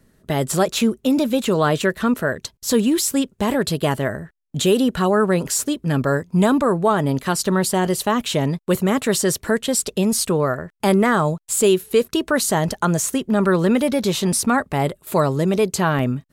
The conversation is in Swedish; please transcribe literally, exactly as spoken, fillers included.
Beds let you individualize your comfort, so you sleep better together. J D Power ranks Sleep Number number one in customer satisfaction with mattresses purchased in-store. And now, save fifty percent on the Sleep Number Limited Edition Smart Bed for a limited time.